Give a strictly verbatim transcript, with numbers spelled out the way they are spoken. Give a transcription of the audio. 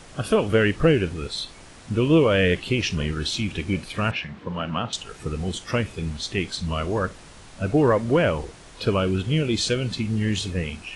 I felt very proud of this, and although I occasionally received a good thrashing from my master for the most trifling mistakes in my work, I bore up well till I was nearly seventeen years of age.